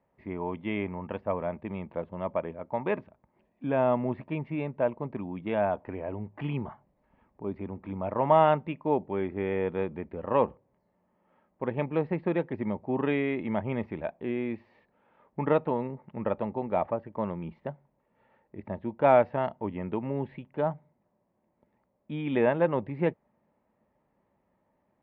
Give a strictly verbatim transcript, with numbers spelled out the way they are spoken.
se oye en un restaurante mientras una pareja conversa. La música incidental contribuye a crear un clima. Puede ser un clima romántico o puede ser de terror. Por ejemplo, esta historia que se me ocurre, imagínensela, es un ratón, un ratón con gafas, economista, está en su casa oyendo música y le dan la noticia